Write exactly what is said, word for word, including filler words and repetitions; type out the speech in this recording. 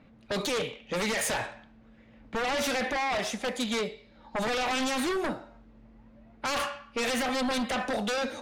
Ok, je vais dire ça. Pour le reste, je réponds, je suis fatigué. On va leur réunion Zoom? Ah, et réservez-moi une table pour deux.